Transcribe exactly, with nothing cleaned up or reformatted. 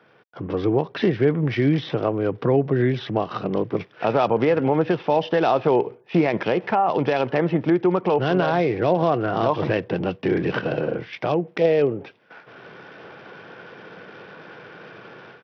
Aber so wachs ist wie beim Schiessen, kann man ja Probenschüsse machen, oder? Also, aber wie muss man sich das vorstellen? Also, Sie haben geredet und währenddem sind die Leute rumgelaufen? Nein, nein, nachher. nachher. Es hat dann natürlich äh, Stau gegeben und